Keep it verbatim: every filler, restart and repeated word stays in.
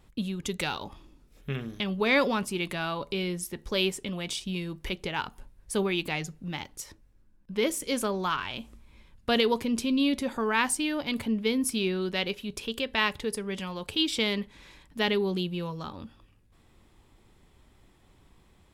you to go. Hmm. And where it wants you to go is the place in which you picked it up. So where you guys met. This is a lie, but it will continue to harass you and convince you that if you take it back to its original location, that it will leave you alone.